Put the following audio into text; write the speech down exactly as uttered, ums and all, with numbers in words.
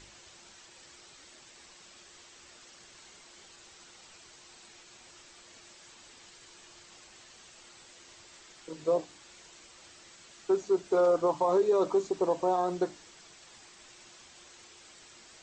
بالظبط. قصة الرفاهية قصة الرفاهية عندك